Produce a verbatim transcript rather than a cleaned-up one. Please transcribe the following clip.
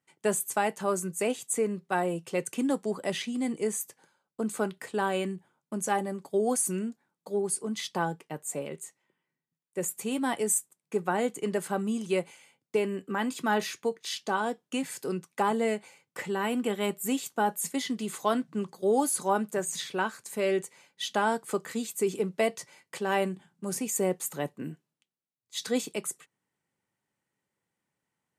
das zweitausendsechzehn bei Kletts Kinderbuch erschienen ist und von Klein und seinen Großen groß und stark erzählt. Das Thema ist Gewalt in der Familie, denn manchmal spuckt Stark Gift und Galle, Klein gerät sichtbar zwischen die Fronten, Groß räumt das Schlachtfeld, Stark verkriecht sich im Bett, Klein muss sich selbst retten. Strich